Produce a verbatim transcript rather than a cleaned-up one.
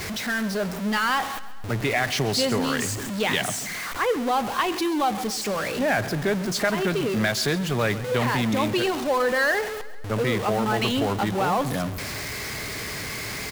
in terms of not like the actual Disney's, story. Yes. Yeah. I love, I do love the story. Yeah, it's a good, it's got a I good do. message. Like, yeah, don't be mean. Don't be to, a hoarder. Don't be horrible money, to poor people. Of wealth. Yeah.